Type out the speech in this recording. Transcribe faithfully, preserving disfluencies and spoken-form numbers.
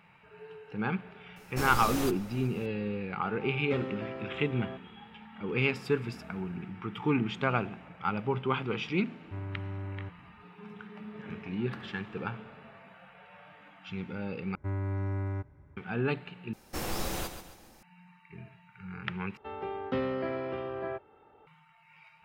تمام. هنا هقول له اديني آه ايه هي الخدمه او ايه هي السيرفيس او البروتوكول اللي بيشتغل على بورت واحد وعشرين كلير عشان تبقى عشان يبقى قال لك